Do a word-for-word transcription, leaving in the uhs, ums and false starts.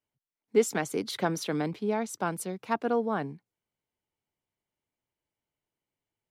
This message comes from N P R sponsor Capital One.